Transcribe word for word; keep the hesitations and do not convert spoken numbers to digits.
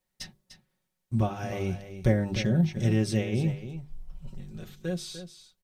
by Behringer. It is a, let me lift this,